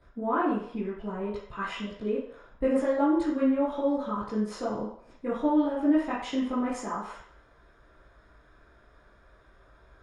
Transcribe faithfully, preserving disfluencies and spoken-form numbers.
"Why," he replied passionately, "because I long to win your whole heart and soul, your whole love and affection for myself."